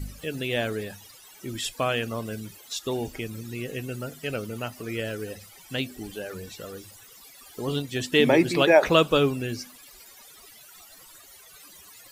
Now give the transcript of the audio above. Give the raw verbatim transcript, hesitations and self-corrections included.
in the area who was spying on him, stalking in the in the you know in the Napoli area, Naples area. Sorry, it wasn't just him. Maybe it was like that... club owners.